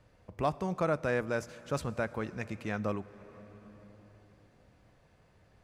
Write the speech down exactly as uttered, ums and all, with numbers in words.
A Platon Karatajev lesz, és azt mondták, hogy nekik ilyen daluk